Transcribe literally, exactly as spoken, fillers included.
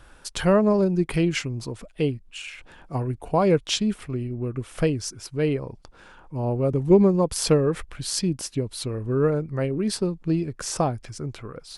External indications of age are required chiefly where the face is veiled, or where the woman observed precedes the observer and may reasonably excite his interest.